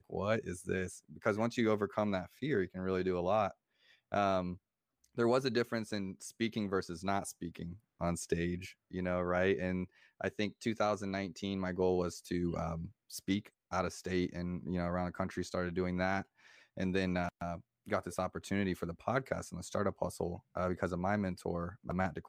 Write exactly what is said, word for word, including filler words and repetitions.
what is this? Because once you overcome that fear, you can really do a lot. Um, there was a difference in speaking versus not speaking on stage, you know, right? And I think two thousand nineteen, my goal was to um, speak out of state and, you know, around the country, started doing that. And then uh, got this opportunity for the podcast and the Startup Hustle uh, because of my mentor, Matt